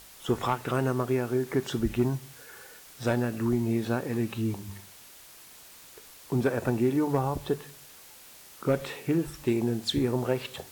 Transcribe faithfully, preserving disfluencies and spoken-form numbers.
So fragt Rainer Maria Rilke zu Beginn seiner Duineser Elegien. Unser Evangelium behauptet, Gott hilft denen zu ihrem Recht,